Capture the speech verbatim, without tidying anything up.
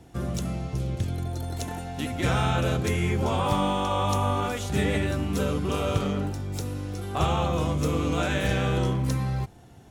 You gotta be washed in the blood of the Lamb.